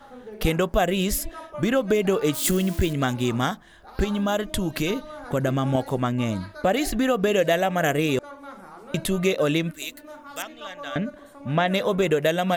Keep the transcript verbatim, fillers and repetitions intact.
Kendo Paris biro bedo e chuny piny mangima, piny mar tuke koda mamoko mang'eny. Paris biro bedo dala mar ariyo e tuke Olympic bang' London mane obedo dala mar